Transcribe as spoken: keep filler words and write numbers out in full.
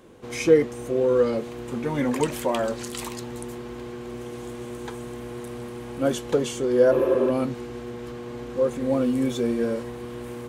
shape for uh, for doing a wood fire. Nice place for the adder to run, or if you want to use a uh,